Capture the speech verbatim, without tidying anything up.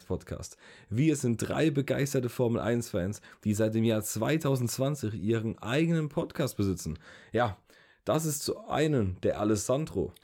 Podcast. Wir sind drei begeisterte Formel eins Fans, die seit dem Jahr zwanzig zwanzig ihren eigenen Podcast besitzen. Ja, das ist zu einem der Alessandro.